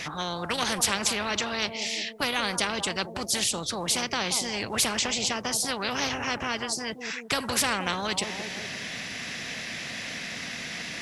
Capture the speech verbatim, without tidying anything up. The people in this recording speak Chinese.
然后如果很长期的话，就会会让人家会觉得不知所措。我现在到底是我想要休息一下，但是我又害害怕，就是跟不上，然后会觉得。